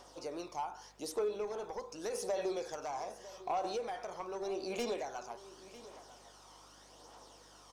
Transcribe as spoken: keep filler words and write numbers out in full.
जमीन था जिसको इन लोगों ने बहुत लेस वैल्यू में खरीदा है और ये मैटर हम लोगों ने ईडी में डाला था।